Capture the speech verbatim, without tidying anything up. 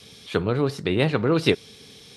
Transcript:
什么时候写？每天什么时候写？